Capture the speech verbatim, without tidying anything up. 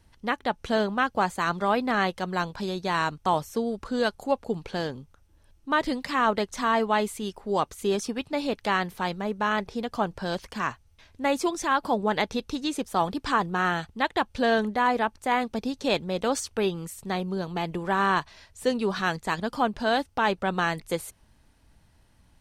นักดับเพลิงมากกว่าสามร้อยนายกำลังพยายามต่อสู้เพื่อควบคุมเพลิงมาถึงข่าวเด็กชายวัยสี่ขวบเสียชีวิตในเหตุการณ์ไฟไหม้บ้านที่นครเพิร์ธค่ะในช่วงเช้าของวันอาทิตย์ที่ยี่สิบสองที่ผ่านมานักดับเพลิงได้รับแจ้งไปที่เขตเมโดว์สปริงส์ในเมืองแมนดูราซึ่งอยู่ห่างจากนครเพิร์ธไปประมาณเจ็ด